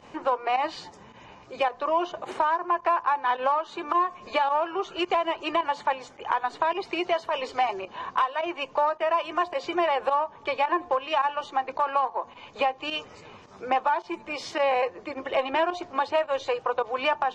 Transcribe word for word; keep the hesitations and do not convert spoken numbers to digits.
δομές, γιατρούς, φάρμακα αναλώσιμα για όλους, είτε είναι ανασφάλιστοι είτε ασφαλισμένοι. Αλλά ειδικότερα είμαστε σήμερα εδώ και για έναν πολύ άλλο σημαντικό λόγο. Γιατί με βάση της, την ενημέρωση που μας έδωσε η πρωτοβουλία